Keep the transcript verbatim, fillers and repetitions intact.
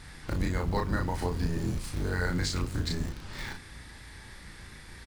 being a board member for the uh, National Footy